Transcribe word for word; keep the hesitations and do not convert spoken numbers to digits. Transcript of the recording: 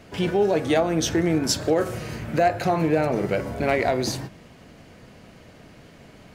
People like yelling, screaming in support, that calmed me down a little bit. And I, I was